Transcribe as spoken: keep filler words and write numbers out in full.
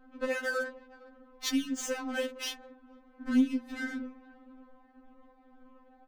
better, cheat sandwich, breathe through.